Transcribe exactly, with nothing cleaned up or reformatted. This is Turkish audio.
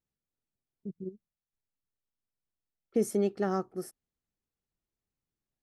Hı hı. Kesinlikle haklısın.